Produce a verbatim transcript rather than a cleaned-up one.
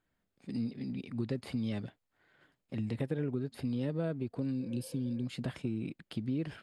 في الن- جداد في النيابة. الدكاترة الجداد في النيابة بيكون لسه ما عندهمش دخل كبير،